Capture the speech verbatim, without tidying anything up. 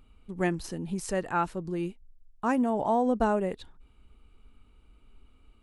Remsen, he said affably. I know all about it.